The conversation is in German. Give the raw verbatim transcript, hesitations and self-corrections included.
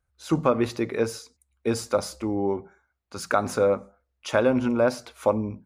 super wichtig ist, ist, dass du das Ganze challengen lässt von